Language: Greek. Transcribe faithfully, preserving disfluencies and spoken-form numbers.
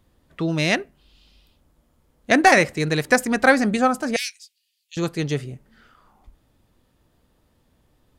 του μεν. Δεν τα δέχτηκε. Τελευταία στιγμή τράβησε πίσω ο Αναστασιάδης. Και έφυγε.